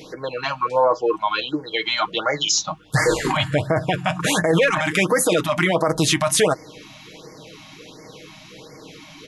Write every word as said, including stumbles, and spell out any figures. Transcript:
per me non è una nuova forma, ma è l'unica che io abbia mai visto. È vero, perché questa è la tua prima partecipazione.